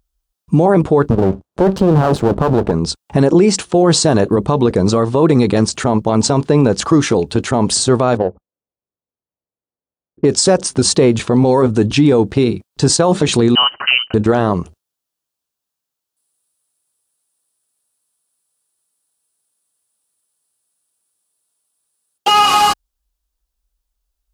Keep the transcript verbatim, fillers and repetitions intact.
More importantly, thirteen House Republicans and at least four Senate Republicans are voting against Trump on something that's crucial to Trump's survival. It sets the stage for more of the G O P to selfishly to drown.